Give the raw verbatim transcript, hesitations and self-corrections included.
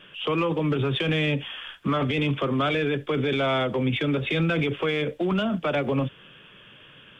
solo conversaciones más bien informales después de la Comisión de Hacienda, que fue una para conocer